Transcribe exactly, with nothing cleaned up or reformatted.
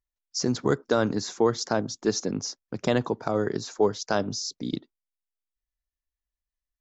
Since work done is force times distance, mechanical power is force times speed.